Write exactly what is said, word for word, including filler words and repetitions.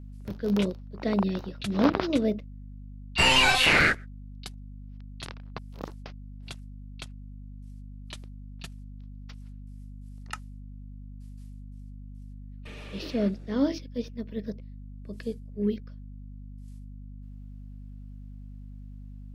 Таке було питання, їх можна ловити? І ще от здалася якась, наприклад, поки кулька.